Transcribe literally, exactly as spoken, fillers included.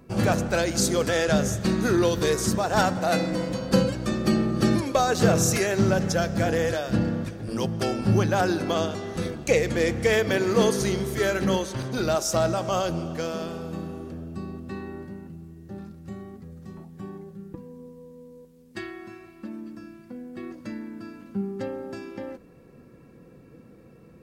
Las traicioneras lo desbaratan. Vaya si en la chacarera no pongo el alma, que me quemen los infiernos la Salamanca.